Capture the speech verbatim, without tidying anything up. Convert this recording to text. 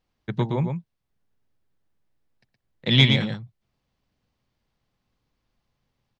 ¿De poco? En línea.